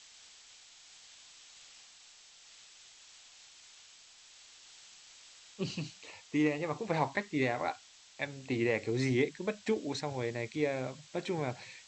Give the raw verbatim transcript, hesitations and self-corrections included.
Tì đè nhưng mà cũng phải học cách tì đè các bạn. Em tì đè kiểu gì ấy, cứ bất trụ xong rồi này kia. Nói chung là